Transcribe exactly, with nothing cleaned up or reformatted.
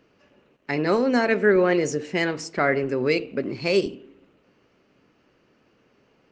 I know not everyone is a fan of starting the week, but hey,